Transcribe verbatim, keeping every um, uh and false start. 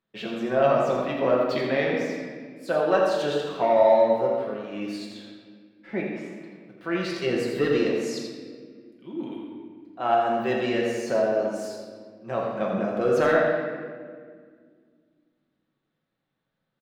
You know how some people have two names? So let's just call the priest. The priest is Vibius. Uh, and Vibius says, no, no, no, those are